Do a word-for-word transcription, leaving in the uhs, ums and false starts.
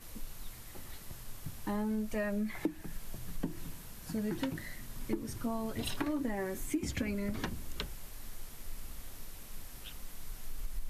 And um, so they took, it was called, it's called a sea strainer.